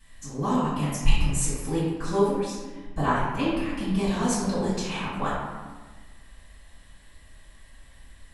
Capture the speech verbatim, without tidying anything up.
There's a law against picking souffle clovers, but I think I can get husband to let you have one.